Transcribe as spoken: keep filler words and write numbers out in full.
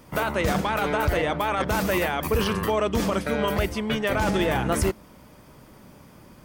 Датая, бородатая, бородатая, брыжет в бороду парфюмом этим меня радуя.